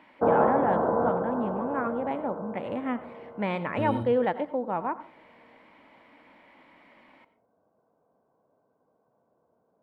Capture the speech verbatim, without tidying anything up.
chợ đó là cũng gần đó nhiều món ngon với bán đồ cũng rẻ ha. Mà nãy ông ừ. kêu là cái khu Gò Vấp